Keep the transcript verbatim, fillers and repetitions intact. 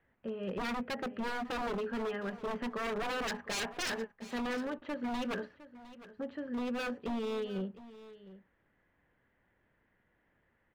Eh, y ahorita que pienso, me dijo a mí algo así, me sacó de las cartas, que salían muchos libros, muchos libros y...